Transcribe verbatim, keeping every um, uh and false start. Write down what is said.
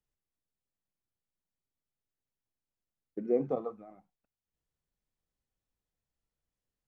تبدأ انت ولا ابدأ انا؟